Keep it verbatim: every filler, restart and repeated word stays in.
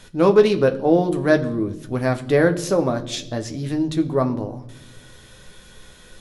Nobody but old Redruth would have dared so much as even to grumble.